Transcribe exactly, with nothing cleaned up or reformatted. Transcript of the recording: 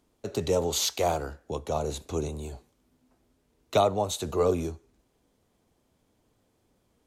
Let the devil scatter what God has put in you. God wants to grow you.